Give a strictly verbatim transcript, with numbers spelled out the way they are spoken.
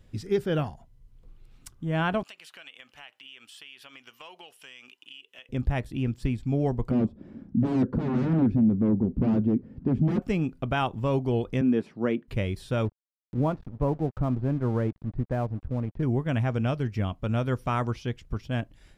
if at all. Yeah, I don't think it's going to impact E M Cs. I mean, the Vogtle thing e- impacts E M Cs more because they're co-owners in the Vogtle project. There's nothing about Vogtle in this rate case. So once Vogtle comes into rates in two thousand twenty-two, we're going to have another jump, another five or six percent